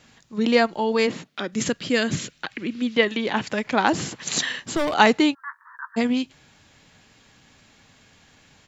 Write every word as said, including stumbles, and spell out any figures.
William always uh, disappears immediately after class. So I think very